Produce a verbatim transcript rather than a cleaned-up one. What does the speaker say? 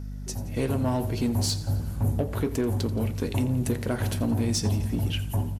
helemaal begint opgetild te worden in de kracht van deze rivier.